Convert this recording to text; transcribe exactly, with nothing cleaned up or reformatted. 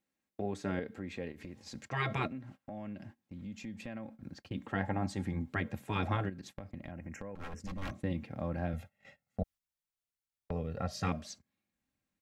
Also appreciate it if you hit the subscribe button on the YouTube channel. Let's keep cracking on, see if we can break the five hundred. That's fucking out of control. I did not think I would have followers, uh, subs